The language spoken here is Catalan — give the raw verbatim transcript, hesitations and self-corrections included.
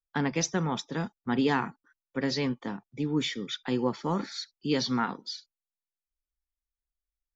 En aquesta mostra, Marià presenta dibuixos, aiguaforts i esmalts.